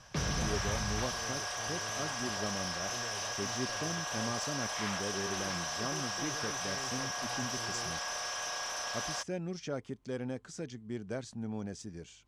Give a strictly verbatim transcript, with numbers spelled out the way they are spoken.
Türkiye'de muvaffak, pek az bir zamanda, tecritten temasa naklinde verilen canlı bir tek dersin ikinci kısmı. Hapiste nur şakirtlerine kısacık bir ders numunesidir.